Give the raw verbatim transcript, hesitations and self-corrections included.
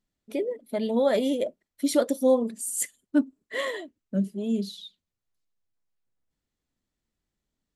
كده، فاللي هو ايه، مفيش وقت خالص. مفيش.